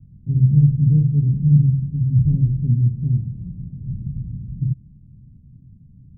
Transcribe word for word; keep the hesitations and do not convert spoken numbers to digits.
Therefore, the plaintiff is entitled to a new trial.